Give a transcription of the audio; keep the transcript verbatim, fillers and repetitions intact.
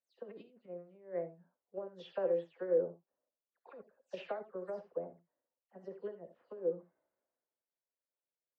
till the evening nearing, one shudders through. Quick, a sharper rustling, and its limit flew.